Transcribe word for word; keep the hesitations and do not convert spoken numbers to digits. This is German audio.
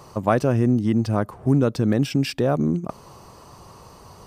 weiterhin jeden Tag hunderte Menschen sterben.